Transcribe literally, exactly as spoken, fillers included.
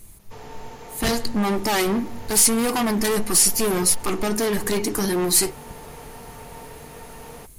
Felt Mountain recibió comentarios positivos por parte de los críticos de música.